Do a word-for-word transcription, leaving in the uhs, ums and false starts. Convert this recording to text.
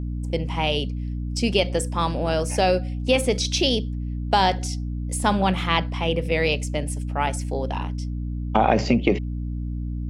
been paid to get this palm oil. So yes, it's cheap, but someone had paid a very expensive price for that. I think if